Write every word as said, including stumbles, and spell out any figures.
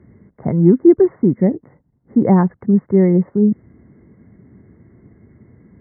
"Can you keep a secret?" he asked mysteriously.